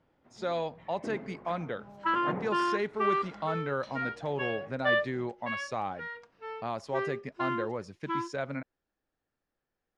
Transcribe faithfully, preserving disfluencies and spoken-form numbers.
So I'll take the under. I feel safer with the under on the total than I do on a side. Uh, so I'll take the under. What is it, fifty-seven and